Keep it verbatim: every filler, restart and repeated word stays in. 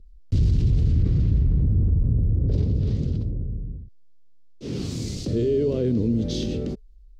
平和への道。